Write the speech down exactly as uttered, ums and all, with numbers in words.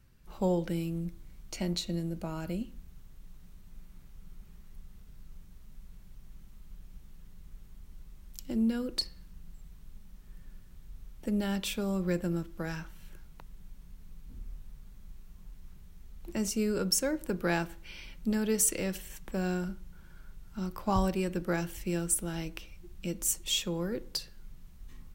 holding tension in the body. And note the natural rhythm of breath. As you observe the breath, notice if the uh, quality of the breath feels like it's short